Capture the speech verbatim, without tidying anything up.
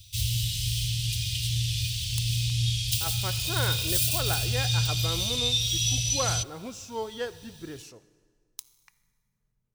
Afasa ne kola ye ahabamunu ikuku a na husuo ye bibre so.